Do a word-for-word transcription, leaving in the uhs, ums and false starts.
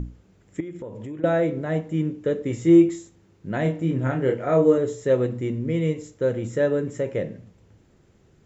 fifth of July nineteen thirty six, nineteen hundred hours seventeen minutes thirty seven second.